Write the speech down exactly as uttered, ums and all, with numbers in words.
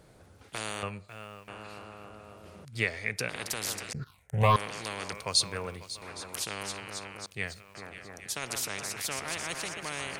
Um, yeah, it, it does lower, lower the possibility. So, yeah, it's hard to say. So I, I think my